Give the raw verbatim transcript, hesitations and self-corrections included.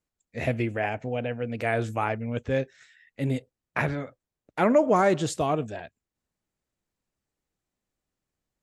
heavy rap or whatever, and the guy was vibing with it. And it, I don't, I don't know why I just thought of that.